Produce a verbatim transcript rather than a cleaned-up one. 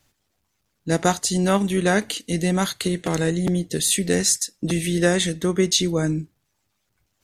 La partie nord du lac est démarquée par la limite sud-est du village d'Obedjiwan.